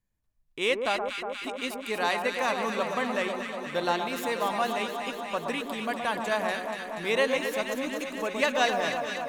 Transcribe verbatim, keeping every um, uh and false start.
ਇਹ ਤੱਥ ਕਿ ਇਸ ਕਿਰਾਏ ਦੇ ਘਰ ਨੂੰ ਲੱਭਣ ਲਈ ਦਲਾਲੀ ਸੇਵਾਵਾਂ ਲਈ ਇੱਕ ਪੱਧਰੀ ਕੀਮਤ ਢਾਂਚਾ ਹੈ, ਮੇਰੇ ਲਈ ਸੱਚਮੁੱਚ ਇੱਕ ਵਧੀਆ ਗੱਲ ਹੈ।